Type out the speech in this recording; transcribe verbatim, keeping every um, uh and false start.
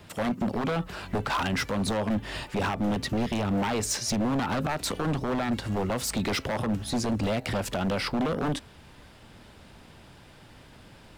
Freunden oder lokalen Sponsoren. Wir haben mit Miriam Mais, Simone Albert und Roland Wolowski gesprochen. Sie sind Lehrkräfte an der Schule und